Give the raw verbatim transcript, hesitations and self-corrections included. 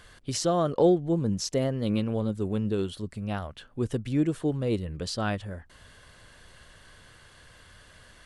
He saw an old woman standing in one of the windows looking out, with a beautiful maiden beside her.